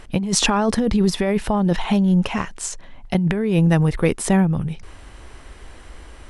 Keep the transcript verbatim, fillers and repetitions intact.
In his childhood, he was very fond of hanging cats and burying them with great ceremony.